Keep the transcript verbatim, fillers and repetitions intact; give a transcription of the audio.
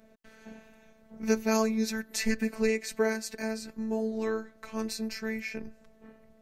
The values are typically expressed as molar concentration.